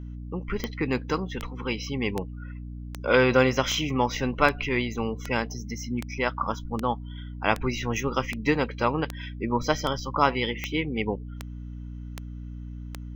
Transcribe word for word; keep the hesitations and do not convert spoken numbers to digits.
Donc peut-être que Nocturne se trouverait ici, mais bon. Euh, dans les archives, ils mentionnent pas qu'ils ont fait un test d'essai nucléaire correspondant à la position géographique de Nocturne. Mais bon, ça, ça reste encore à vérifier, mais bon.